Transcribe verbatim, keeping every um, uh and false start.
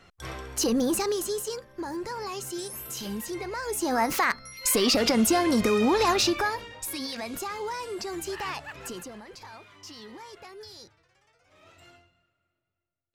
全民消灭星星，萌动来袭，全新的冒险玩法，随手拯救你的无聊时光。四亿玩家万众期待，解救萌宠，只为等你。